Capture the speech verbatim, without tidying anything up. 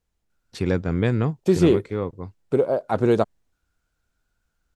Chile también, ¿no? Sí, Si no me sí, equivoco. pero, eh, ah, pero